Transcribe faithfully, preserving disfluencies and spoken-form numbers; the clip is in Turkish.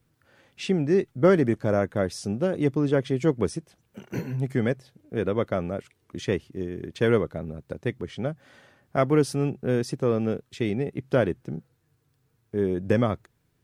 Şimdi böyle bir karar karşısında yapılacak şey çok basit. Hükümet ya da bakanlar, şey e, Çevre Bakanlığı hatta tek başına ha burasının e, sit alanı şeyini iptal ettim e, deme hak